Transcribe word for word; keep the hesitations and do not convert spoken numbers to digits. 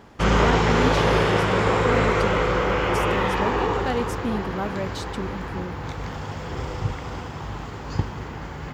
But it's being leveraged to improve.